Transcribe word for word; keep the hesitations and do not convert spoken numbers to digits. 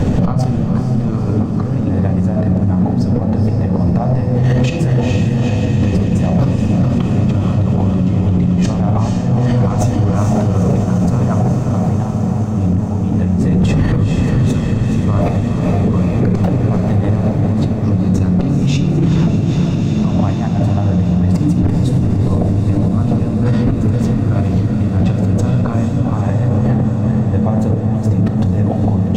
Astfel încât lucrările realizate până acum să poată fi decontate și să rețeaua Ecologiei din Timișoara a asigurat finanțarea din două mii treizeci și proiect parteneriat județean Timiș și Compania Națională de Investiții de care din această țară care are de față un institut de oncologie.